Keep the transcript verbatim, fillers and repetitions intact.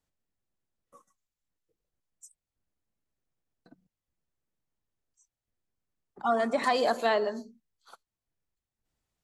اه، دي حقيقة فعلا.